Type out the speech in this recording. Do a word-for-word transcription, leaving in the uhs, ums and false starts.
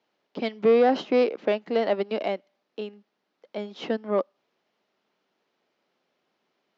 Canberra Street, Frankel Avenue and Anson Road